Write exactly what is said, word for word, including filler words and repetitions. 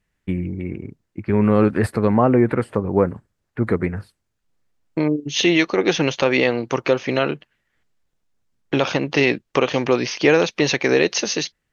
y, y que uno es todo malo y otro es todo bueno. ¿Tú qué opinas? Mm, Sí, yo creo que eso no está bien, porque al final la gente, por ejemplo, de izquierdas piensa que derechas es